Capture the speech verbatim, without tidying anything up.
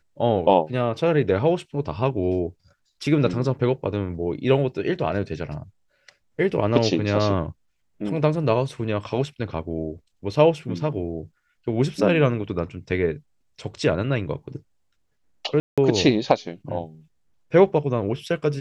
어, 어, 그냥 차라리 내가 하고 싶은 거 다 하고 지금 나 음, 당장 백억 받으면 뭐 이런 것도 일도 안 해도 되잖아. 일도 안 하고 그치, 사실. 그냥 청 음, 당장 나가서 그냥 가고 싶은 데 가고 뭐 사고 싶으면 음, 사고 오십 음, 살이라는 것도 난 좀 되게 적지 않은 나이인 것 같거든. 그치, 사실. 음, 어, 백억 받고 난 오십 살까지